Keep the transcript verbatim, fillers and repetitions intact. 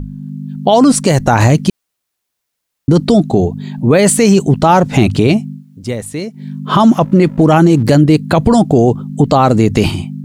पौलुस कहता है कि आदतों को वैसे ही उतार फेंकें जैसे हम अपने पुराने गंदे कपड़ों को उतार देते हैं।